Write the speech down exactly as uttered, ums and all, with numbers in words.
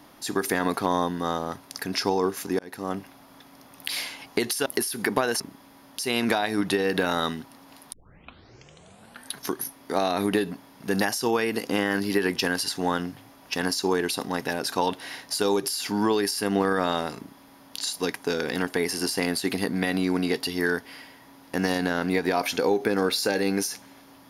Super Famicom uh, controller for the Icon. It's uh, it's by the same guy who did um, for, uh, who did the Nesoid, and he did a Genesis one, Genesoid or something like that it's called. So it's really similar. Uh, it's like the interface is the same, so you can hit menu when you get to here, and then um, you have the option to open or settings.